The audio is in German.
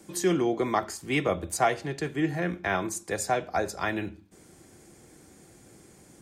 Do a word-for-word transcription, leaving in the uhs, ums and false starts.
Soziologe Max Weber bezeichnete Wilhelm Ernst deshalb als einen